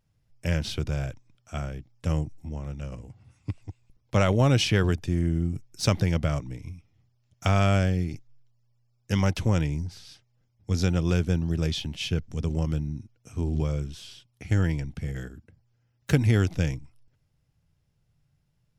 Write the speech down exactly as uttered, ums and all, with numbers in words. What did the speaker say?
answer that. I don't want to know. But I want to share with you something about me. I, in my twenties, was in a live-in relationship with a woman who was hearing impaired. Couldn't hear a thing.